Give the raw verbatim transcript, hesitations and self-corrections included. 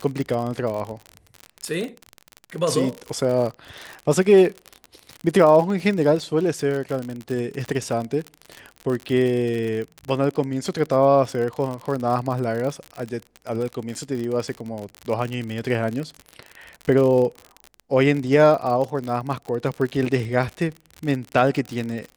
complicado en el trabajo. ¿Sí? ¿Qué pasó? Sí, o sea, pasa que mi trabajo en general suele ser realmente estresante porque, bueno, al comienzo trataba de hacer jo- jornadas más largas. Al, al comienzo te digo hace como dos años y medio, tres años. Pero hoy en día hago jornadas más cortas porque el desgaste mental que tiene